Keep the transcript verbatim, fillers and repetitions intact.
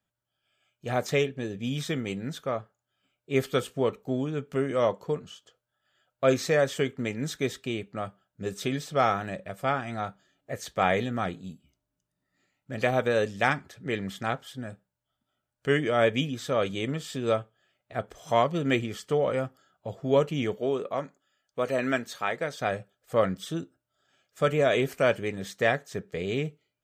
Jeg har talt med vise mennesker, efterspurgt gode bøger og kunst, og især søgt menneskeskæbner med tilsvarende erfaringer at spejle mig i. Men der har været langt mellem snapsene. Bøger, aviser og hjemmesider er proppet med historier og hurtige råd om, hvordan man trækker sig for en tid, for derefter at vende stærkt tilbage